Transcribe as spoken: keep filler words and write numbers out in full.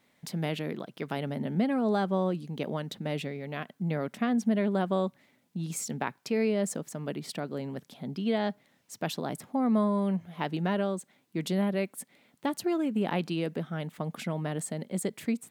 to measure like your vitamin and mineral level. You can get one to measure your na- neurotransmitter level, yeast and bacteria. So if somebody's struggling with candida, specialized hormone, heavy metals, your genetics, that's really the idea behind functional medicine, is it treats